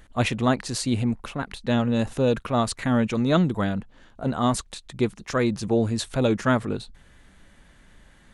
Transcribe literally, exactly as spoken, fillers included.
I should like to see him clapped down in a third-class carriage on the Underground, and asked to give the trades of all his fellow travellers.